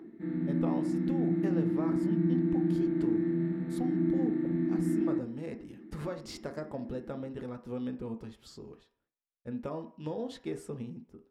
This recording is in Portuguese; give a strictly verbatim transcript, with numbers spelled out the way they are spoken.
Então, se tu elevares um, um pouquinho, só um pouco acima da média, tu vais destacar completamente relativamente a outras pessoas. Então, não esqueçam isso.